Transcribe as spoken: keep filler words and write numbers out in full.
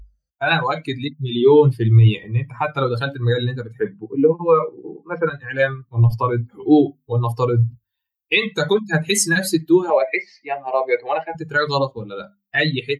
انا اؤكد ليك مليون في الميه ان انت حتى لو دخلت المجال اللي انت بتحبه اللي هو مثلا اعلام، ولنفترض حقوق، ولنفترض، انت كنت هتحس نفس التوهه وهتحس يا نهار ابيض هو انا خدت تراك غلط ولا لا. اي حته